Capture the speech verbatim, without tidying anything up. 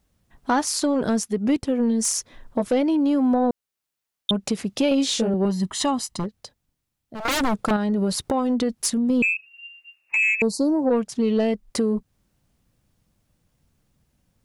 As soon as the bitterness of any new mortification was exhausted, another kind was pointed to me, was inwardly led to